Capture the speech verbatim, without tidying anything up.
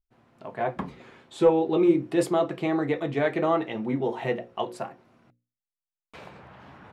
Okay, so let me dismount the camera, get my jacket on, and we will head outside.